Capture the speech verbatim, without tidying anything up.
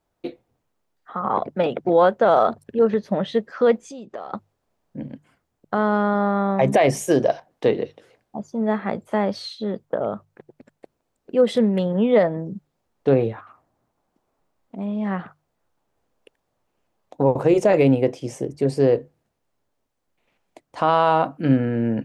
好，美国的，又是从事科技的，嗯，还嗯，在世的，对对对他现在还在世的，又是名人，对呀。哎呀，我可以再给你一个提示，就是他，嗯，